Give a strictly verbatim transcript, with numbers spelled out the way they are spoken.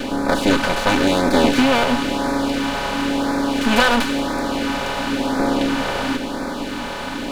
I feel completely engaged. Yeah. You gotta...